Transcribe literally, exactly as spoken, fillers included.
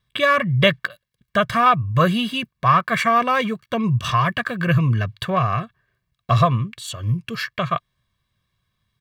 Backyard deck तथा बहिः पाकशालायुक्तं भाटकगृहं लब्ध्वा अहं सन्तुष्टः।